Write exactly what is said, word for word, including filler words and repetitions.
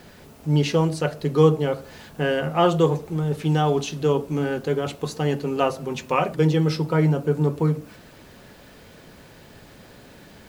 miesiącach, tygodniach, aż do finału, czyli do tego, aż powstanie ten las bądź park. Będziemy szukali na pewno po